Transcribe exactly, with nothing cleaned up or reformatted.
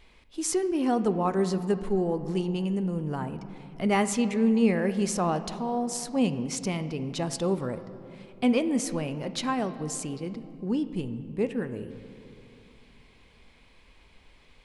He soon beheld the waters of the pool gleaming in the moonlight, and as he drew near he saw a tall swing standing just over it, and in the swing a child was seated, weeping bitterly.